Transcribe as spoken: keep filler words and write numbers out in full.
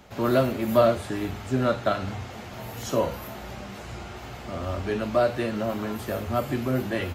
Walang iba si Jonathan So. Uh, binabati namin siyang happy birthday.